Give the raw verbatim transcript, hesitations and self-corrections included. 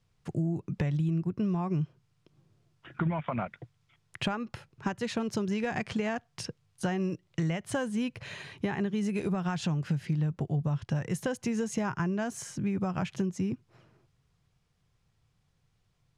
U Berlin. Guten Morgen. Guten Morgen, Frau Naht. Trump hat sich schon zum Sieger erklärt. Sein letzter Sieg, ja, eine riesige Überraschung für viele Beobachter. Ist das dieses Jahr anders? Wie überrascht sind Sie?